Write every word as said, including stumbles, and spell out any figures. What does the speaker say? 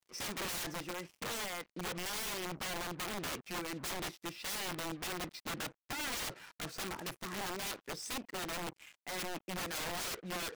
symbolizes your spirit, your mind being in bondage. You're in bondage to shame, in bondage to the fear of somebody finding out your secret, and, and you know, you're,